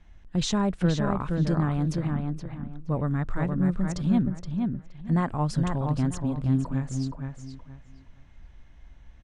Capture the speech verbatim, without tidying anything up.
I shied further I shied off further and did not answer him. answer him. What were my private were my movements private to him? To him? And that also and that told also against me at the inquest.